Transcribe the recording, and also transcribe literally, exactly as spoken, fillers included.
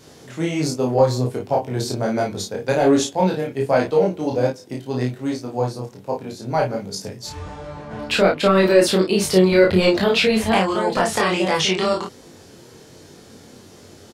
increase the voices of your populists in my member state. Then I responded to him, if I don't do that, it will increase the voice of the populists in my member states. Truck drivers from Eastern European countries have... Európa szállítási dolgok